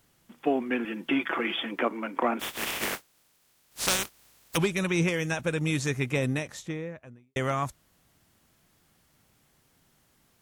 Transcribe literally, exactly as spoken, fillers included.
four million decrease in government grants this year. So, are we going to be hearing that bit of music again next year and the year after?